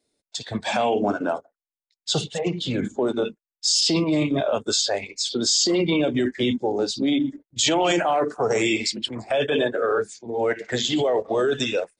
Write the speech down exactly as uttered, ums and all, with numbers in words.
to compel one another. So thank you for the singing of the saints, for the singing of your people as we join our praise between heaven and earth, Lord, because you are worthy of it.